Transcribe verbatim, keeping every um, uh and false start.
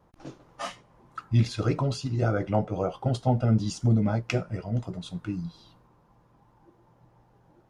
Il se réconcilia avec l'empereur Constantin dix Monomaque et rentre dans son pays.